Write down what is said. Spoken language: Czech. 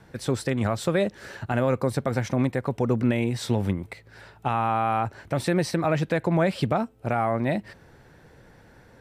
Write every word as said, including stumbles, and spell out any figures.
jsou stejný hlasově, anebo dokonce pak začnou mít jako podobný slovník. A tam si myslím ale, že to je jako moje chyba reálně,